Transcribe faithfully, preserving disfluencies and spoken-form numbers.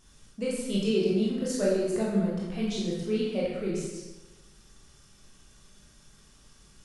This he did and even persuaded his government to pension the three head priests.